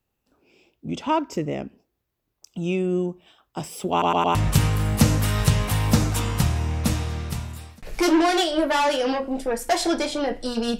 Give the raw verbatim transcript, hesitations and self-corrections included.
You talk to them. You uh, swap. Good morning, Eva Valley, and welcome to a special edition of Evie